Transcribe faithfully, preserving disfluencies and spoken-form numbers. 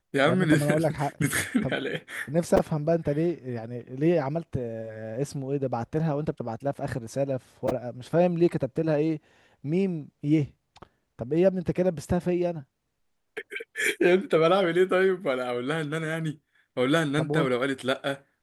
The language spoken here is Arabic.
يا عم. طب طب انا اقول لك حق. نتخانق طب على ايه؟ نفسي افهم بقى انت ليه، يعني ليه عملت آه، اسمه ايه ده، بعت لها وانت بتبعت لها في اخر رساله في ورقه، مش فاهم ليه كتبت لها ايه، ميم يه. طب ايه يا ابني، انت كده لبستها فيا انا. يا ابني طب انا اعمل ايه طيب؟ ولا اقول لها ان انا يعني، اقول لها ان طب انت، وانت ولو قالت لا